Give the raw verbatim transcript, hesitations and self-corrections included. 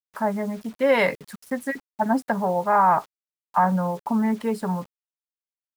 会社に来て、直接話した方が、あの、コミュニケーションも